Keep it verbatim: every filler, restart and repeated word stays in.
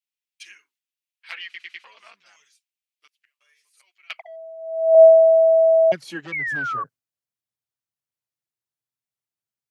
do. How do you feel about that? Let's, let's open up. It's you're getting a t-shirt.